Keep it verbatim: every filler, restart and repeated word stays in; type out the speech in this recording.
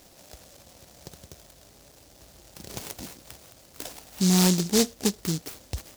ноутбук купить